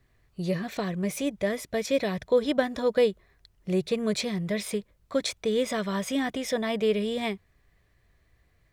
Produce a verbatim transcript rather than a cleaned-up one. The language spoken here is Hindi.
यह फार्मेसी दस बजे रात को ही बंद हो गई, लेकिन मुझे अंदर से कुछ तेज आवाजें आती सुनाई दे रही हैं।